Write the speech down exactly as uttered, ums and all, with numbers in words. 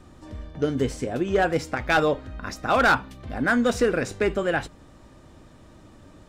donde se había destacado hasta ahora, ganándose el respeto de las